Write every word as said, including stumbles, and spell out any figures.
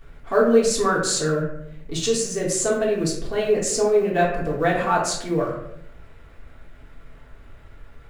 Hardly smart, sir. It's just as if somebody was playing at sewing it up with a red-hot skewer.